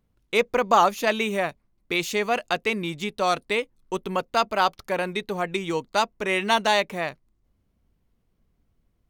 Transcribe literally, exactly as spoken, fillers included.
ਇਹ ਪ੍ਰਭਾਵਸ਼ਾਲੀ ਹੈ! ਪੇਸ਼ੇਵਰ ਅਤੇ ਨਿੱਜੀ ਤੌਰ 'ਤੇ ਉੱਤਮਤਾ ਪ੍ਰਾਪਤ ਕਰਨ ਦੀ ਤੁਹਾਡੀ ਯੋਗਤਾ ਪ੍ਰੇਰਣਾਦਾਇਕ ਹੈ।